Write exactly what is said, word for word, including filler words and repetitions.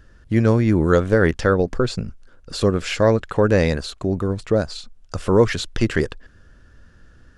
You know you were a very terrible person, a sort of Charlotte Corday in a schoolgirl's dress, a ferocious patriot.